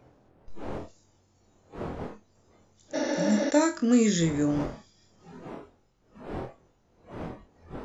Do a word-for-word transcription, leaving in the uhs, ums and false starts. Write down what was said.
Вот так мы и живем.